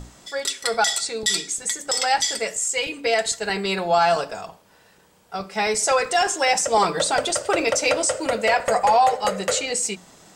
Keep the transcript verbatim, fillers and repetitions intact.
fridge for about two weeks. This is the last of that same batch that I made a while ago. Okay, so it does last longer. So I'm just putting a tablespoon of that for all of the chia seeds.